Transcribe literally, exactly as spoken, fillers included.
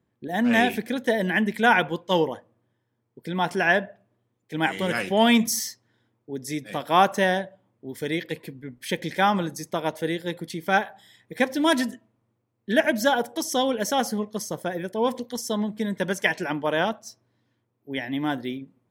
لانها أي. فكرتها ان عندك لاعب وتطوره، وكل ما تلعب كل ما يعطونك بوينتس وتزيد أي. طاقاته وفريقك بشكل كامل تزيد طاقات فريقك وشي. فكابتن ماجد لعب زائد قصه والاساس هو القصه، فاذا طورت القصه ممكن انت بس قاعد تلعب مباريات ويعني ما ادري